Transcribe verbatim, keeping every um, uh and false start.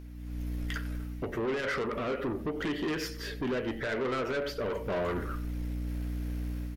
Obwohl er schon alt und bucklig ist, will er die Pergola selbst aufbauen.